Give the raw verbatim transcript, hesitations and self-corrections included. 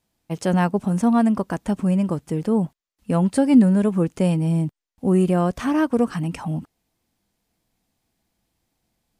발전하고 번성하는 것 같아 보이는 것들도 영적인 눈으로 볼 때에는 오히려 타락으로 가는 경우가